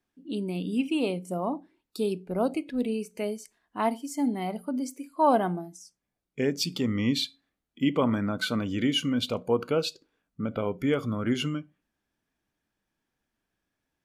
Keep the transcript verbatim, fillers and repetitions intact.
Είναι ήδη εδώ και οι πρώτοι τουρίστες άρχισαν να έρχονται στη χώρα μας. Έτσι και εμείς είπαμε να ξαναγυρίσουμε στα podcast με τα οποία γνωρίζουμε